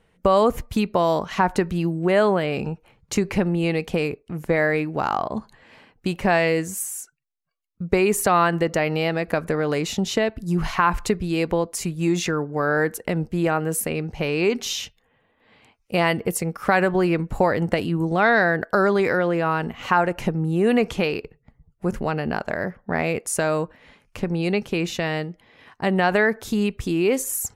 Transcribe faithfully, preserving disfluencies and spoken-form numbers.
both people have to be willing to communicate very well, because based on the dynamic of the relationship, you have to be able to use your words and be on the same page. And it's incredibly important that you learn early, early on how to communicate with one another, right? So communication. Another key piece